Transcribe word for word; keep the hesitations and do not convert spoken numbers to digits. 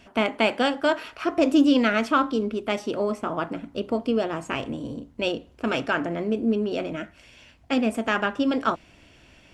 แต่แต่ก็ก็ถ้าเป็นจริงๆนะชอบกินพิตาชิโอซอสนะไอ้พวกที่เวลาใส่ในในสมัยก่อนตอนนั้นมันมันมีอะไรนะไอ้ในสตาร์บัคที่มันออก